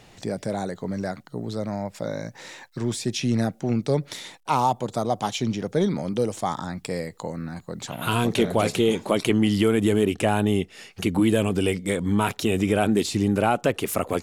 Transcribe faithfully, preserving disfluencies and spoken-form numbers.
multilaterale come le accusano f- Russia e Cina appunto, a portare la pace in giro per il mondo, e lo fa anche con, con diciamo, anche qualche, qualche milione di americani che guidano delle macchine di grande cilindrata che fra qualche